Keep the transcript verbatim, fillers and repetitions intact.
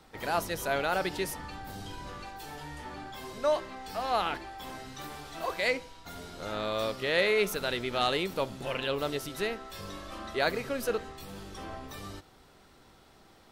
Krásně, sayonara, bitches. No, ah. OK. OK, se tady vyválím, to bordelu na měsíci. Jak rychle se do...